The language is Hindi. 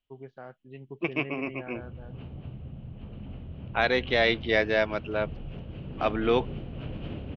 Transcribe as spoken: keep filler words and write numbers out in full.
के साथ जिनको खेलने भी नहीं आ रहा था। अरे क्या ही किया जाए मतलब। अब लोग